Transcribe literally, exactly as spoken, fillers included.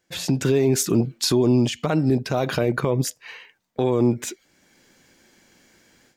trinkst und so einen spannenden Tag reinkommst und